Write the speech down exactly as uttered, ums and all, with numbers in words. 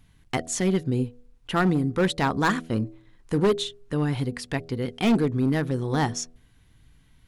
At sight of me, Charmian burst out laughing, the which, though I had expected it, angered me nevertheless.